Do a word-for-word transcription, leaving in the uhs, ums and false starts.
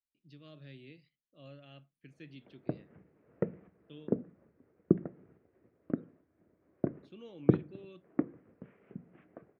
जवाब है ये, और आप फिर से जीत चुके हैं। तो सुनो, मेरे को